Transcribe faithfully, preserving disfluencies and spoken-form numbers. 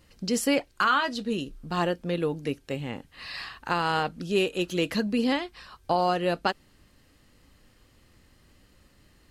जिसे आज भी भारत में लोग देखते हैं। आ, ये एक लेखक भी हैं और